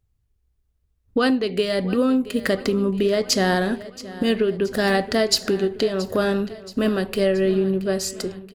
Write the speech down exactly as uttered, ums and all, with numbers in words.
Wandegeya dwong ki ka timo biacara me rudu karatac pi lutino kwan me Makerere University.